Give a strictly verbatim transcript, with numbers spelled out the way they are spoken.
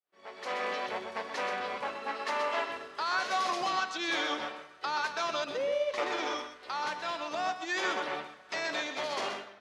I don't want you, I don't need you, I don't love you anymore.